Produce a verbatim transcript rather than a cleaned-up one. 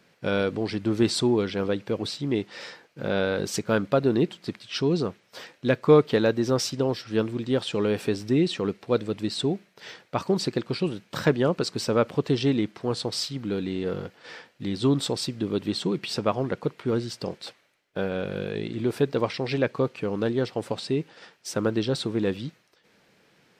Euh, bon, j'ai deux vaisseaux, j'ai un Viper aussi, mais euh, c'est quand même pas donné, toutes ces petites choses. La coque, elle a des incidences, je viens de vous le dire, sur le F S D, sur le poids de votre vaisseau. Par contre, c'est quelque chose de très bien parce que ça va protéger les points sensibles, les, euh, les zones sensibles de votre vaisseau, et puis ça va rendre la coque plus résistante. Euh, et le fait d'avoir changé la coque en alliage renforcé, ça m'a déjà sauvé la vie.